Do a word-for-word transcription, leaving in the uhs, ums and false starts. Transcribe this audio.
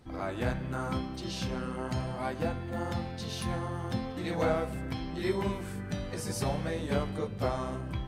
Ah, Yann a un petit chien, ah, Yann a un petit chien. Il est waf, il est ouf, et c'est son meilleur copain.